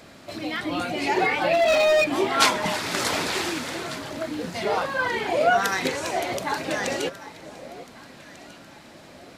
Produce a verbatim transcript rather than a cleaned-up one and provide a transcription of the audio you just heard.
Nice.